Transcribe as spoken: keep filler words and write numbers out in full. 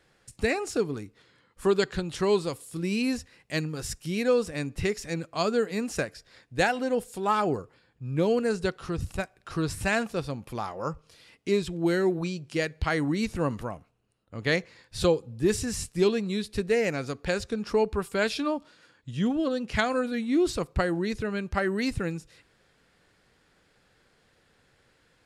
extensively for the controls of fleas and mosquitoes and ticks and other insects. That little flower, known as the chrysanthemum flower, is where we get pyrethrum from. Okay, so this is still in use today, and as a pest control professional, you will encounter the use of pyrethrum and pyrethrins